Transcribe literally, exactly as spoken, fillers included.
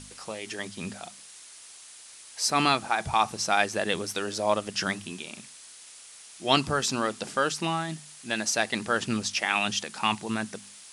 the clay drinking cup. Some have hypothesized that it was the result of a drinking game. One person wrote the first line, then a second person was challenged to complement the